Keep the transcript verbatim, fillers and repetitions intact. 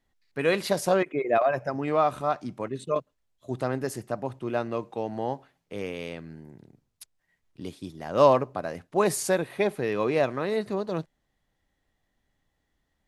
Pero él ya sabe que la vara está muy baja y por eso justamente se está postulando como em, legislador para después ser jefe de gobierno. Y en este momento no